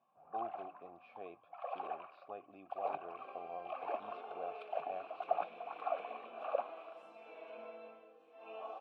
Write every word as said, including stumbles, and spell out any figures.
oval in shape, being slightly wider along the east-west axis.